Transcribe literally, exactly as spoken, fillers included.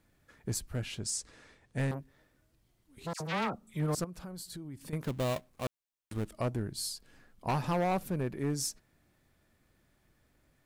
is precious. And he's not, you know, sometimes too we think about with others. How often it is